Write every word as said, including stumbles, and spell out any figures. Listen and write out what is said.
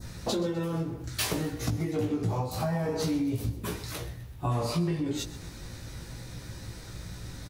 그러면은 두 개 정도 더 사야지 어, 삼백육십